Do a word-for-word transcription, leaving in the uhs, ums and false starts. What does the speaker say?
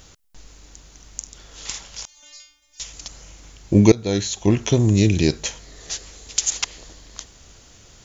угадай сколько мне лет